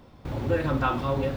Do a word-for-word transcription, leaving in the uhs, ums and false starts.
ผมก็เลยทำตามเขาเงี้ย